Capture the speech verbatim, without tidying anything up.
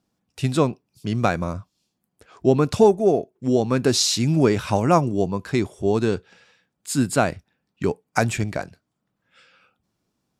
听众明白吗？我们透过我们的行为，好让我们可以活得自在有安全感，